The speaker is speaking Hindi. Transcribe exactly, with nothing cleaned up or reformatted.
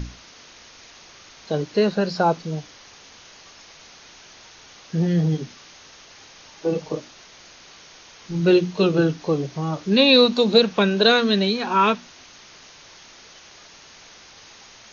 चलते फिर साथ में। हम्म हम्म। बिल्कुल बिल्कुल बिल्कुल। हाँ नहीं, वो तो फिर पंद्रह में नहीं आप।